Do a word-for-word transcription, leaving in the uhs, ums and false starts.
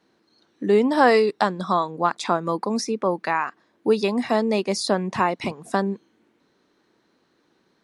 亂去銀行或財務公司報價，會影響你嘅信貸評分